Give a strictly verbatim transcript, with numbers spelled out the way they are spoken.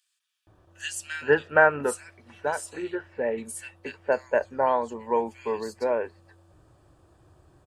This man looked exactly the same except that now the roles were reversed.